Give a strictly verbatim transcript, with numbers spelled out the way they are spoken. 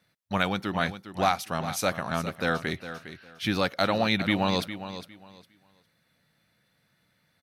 when I went through my went through last my, round, last my second round, round of therapy, round of therapy, she's like, I don't want you to be one of those, be one of those, be one of those.